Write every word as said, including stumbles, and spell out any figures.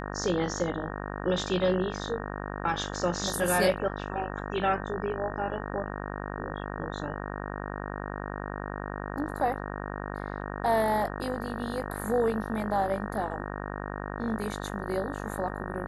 Sim, é sério. Mas tirando isso, acho que só se Mas estragar é que eles vão retirar tudo e voltar a pôr. Mas não sei. Ok. Uh, eu diria que vou encomendar então um destes modelos. Vou falar com o Bruno